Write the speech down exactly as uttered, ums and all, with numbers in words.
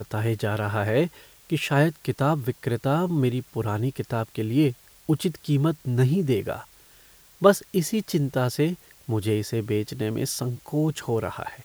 बताए जा रहा है कि शायद किताब विक्रेता मेरी पुरानी किताब के लिए उचित कीमत नहीं देगा। बस इसी चिंता से मुझे इसे बेचने में संकोच हो रहा है।